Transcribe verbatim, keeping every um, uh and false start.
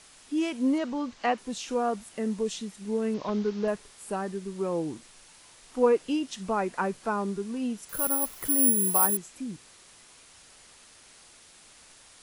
He had nibbled at the shrubs and bushes growing on the left side of the road, for at each bite I found the leaves cut off clean by his teeth.